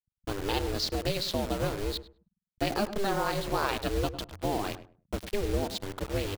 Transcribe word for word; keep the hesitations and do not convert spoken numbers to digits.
When the men in the smithy saw the runes, they opened their eyes wide and looked at the boy, for few Norsemen could read.